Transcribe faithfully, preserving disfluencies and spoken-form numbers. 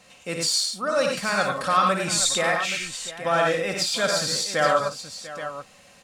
It's really kind of a comedy sketch, but it's just hysterical.